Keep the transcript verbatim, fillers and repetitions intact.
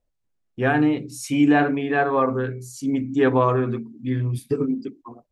Yani si'ler mi'ler vardı. Simit diye bağırıyorduk. Birbirimizi dövüyorduk falan.